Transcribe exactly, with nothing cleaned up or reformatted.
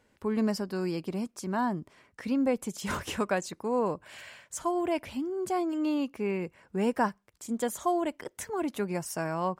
볼륨에서도 얘기를 했지만 그린벨트 지역이어가지고 서울의 굉장히 그 외곽 진짜 서울의 끄트머리 쪽이었어요.